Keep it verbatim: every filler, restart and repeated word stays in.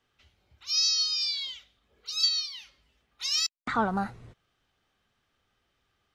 好了吗？